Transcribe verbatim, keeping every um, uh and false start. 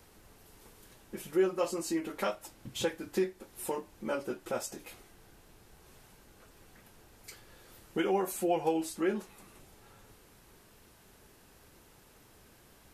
If the drill doesn't seem to cut, check the tip for melted plastic. With our four holes drill,